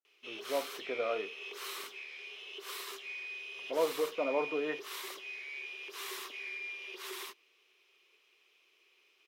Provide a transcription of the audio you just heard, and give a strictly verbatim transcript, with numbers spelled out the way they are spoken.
بالظبط كده. ايوه خلاص. بص انا برضو ايه